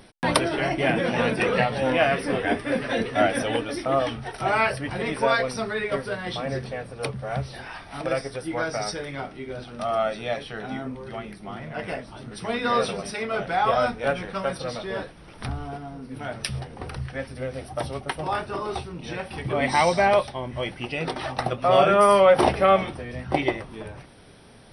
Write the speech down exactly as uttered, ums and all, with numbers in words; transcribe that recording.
Yeah, yeah, absolutely. Okay. All right, so we'll just. Um, All right, so we I need quiet because I'm reading up the nations. Minor chance it'll crash, um, but I could just you work guys back. Are setting up. You guys are. Uh, yeah, sure. Do you, um, do you want to use mine? Okay. Twenty dollars from Timo Bauer. Yeah, yeah, sure. That's what I'm yet. Um, do we have to do anything special with this one? Five dollars from yeah. Jeff. Wait, how about um? Oh, wait, P J. The plugs. Oh no, I've become P J. Yeah.